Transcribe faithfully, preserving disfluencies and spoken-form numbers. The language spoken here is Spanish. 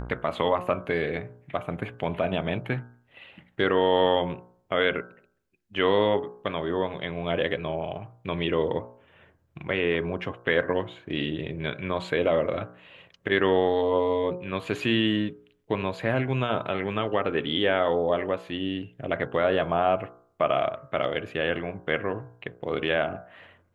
que pasó bastante, bastante espontáneamente. Pero, a ver, yo, bueno, vivo en, en un área que no, no miro eh, muchos perros y no, no sé, la verdad. Pero no sé si conoces alguna, alguna guardería o algo así a la que pueda llamar para, para ver si hay algún perro que podría